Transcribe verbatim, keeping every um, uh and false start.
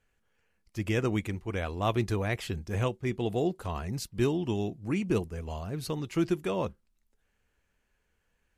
Together we can put our love into action to help people of all kinds build or rebuild their lives on the truth of God.